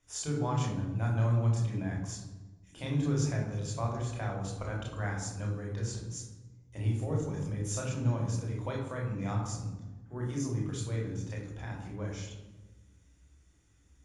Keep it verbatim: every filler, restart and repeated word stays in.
stood watching them, not knowing what to do next. It came into his head that his father's cow was put out to grass at no great distance, and he forthwith made such a noise that he quite frightened the oxen, who were easily persuaded to take the path he wished.